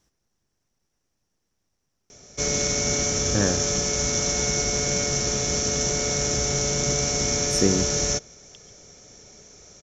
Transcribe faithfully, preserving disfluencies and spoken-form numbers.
É, sim.